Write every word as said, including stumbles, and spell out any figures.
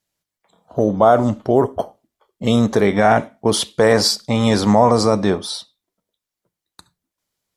Roubar um porco e entregar os pés em esmolas a Deus.